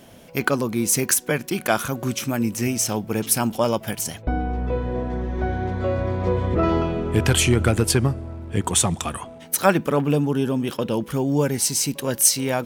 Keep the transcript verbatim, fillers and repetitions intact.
ეკოლოგიის ექსპერტი კახა გუჩმანიძე ისაუბრებს ამ ყველაფერზე. ეთერშია გადაცემა ეკოსამყარო. წყალი პრობლემური რომ იყო და უფრო უარესი სიტუაცია